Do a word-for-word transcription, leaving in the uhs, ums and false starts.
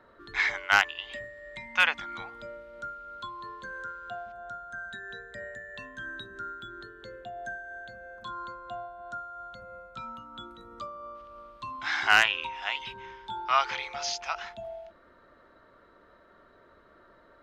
何？照れてんの？はいはい、わかりました。